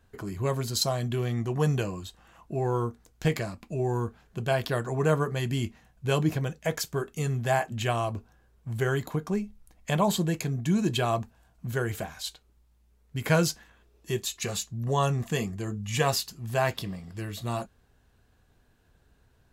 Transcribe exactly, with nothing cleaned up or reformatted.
Whoever's assigned doing the windows or pickup or the backyard or whatever it may be, they'll become an expert in that job very quickly. And also they can do the job very fast because it's just one thing. They're just vacuuming. There's not